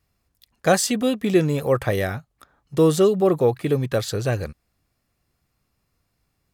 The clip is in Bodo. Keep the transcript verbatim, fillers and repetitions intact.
गासिबो बिलोनि अरथाइया द'जौ बर्ग किल'मिटारसो जागोन।